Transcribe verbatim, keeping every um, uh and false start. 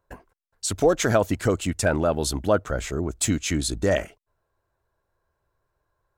Support your healthy C O Q ten levels and blood pressure with two chews a day.